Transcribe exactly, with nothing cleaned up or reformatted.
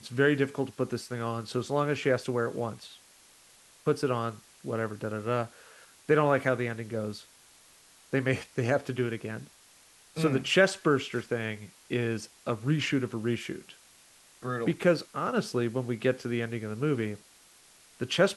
It's very difficult to put this thing on. So as long as she has to wear it once, puts it on, whatever, da da da. They don't like how the ending goes. They may they have to do it again. So mm. the Chestburster thing is a reshoot of a reshoot. Brutal. Because honestly, when we get to the ending of the movie, the chest